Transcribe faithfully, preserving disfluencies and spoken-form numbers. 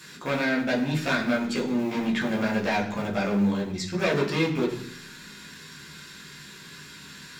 کنم و میفهمم که اون نمیتونه منو درک کنه، برام مهم نیست. تو رابطه دو